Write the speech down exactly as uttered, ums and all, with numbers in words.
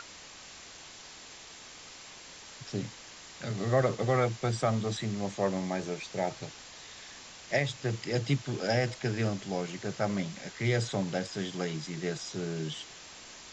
Sim. Agora, agora pensando assim de uma forma mais abstrata, esta é tipo a ética deontológica também, a criação dessas leis e desses